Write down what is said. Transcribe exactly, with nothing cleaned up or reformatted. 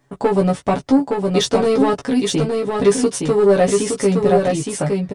ковано в порту, ковано и что на его открытии, что на его открытии присутствовала российская императрица.